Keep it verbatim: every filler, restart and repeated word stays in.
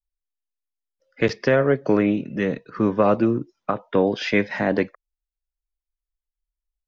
Historically, the Huvadu atoll chief had a great power.